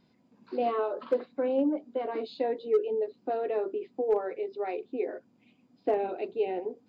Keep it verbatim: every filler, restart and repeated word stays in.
Now, the frame that I showed you in the photo before is right here. So again,